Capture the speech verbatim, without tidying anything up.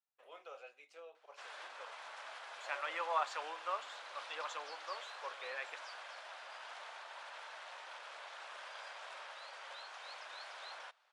Segundos, has dicho por segundos. O sea, no llego a segundos, no llego a segundos porque hay que...